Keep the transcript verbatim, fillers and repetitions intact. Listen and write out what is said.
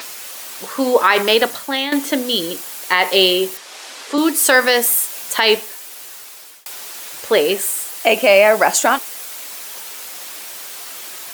who I made a plan to meet at a food service type place. A K A a restaurant?